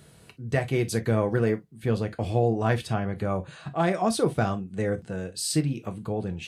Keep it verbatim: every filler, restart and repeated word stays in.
decades ago, really feels like a whole lifetime ago. I also found there the City of Golden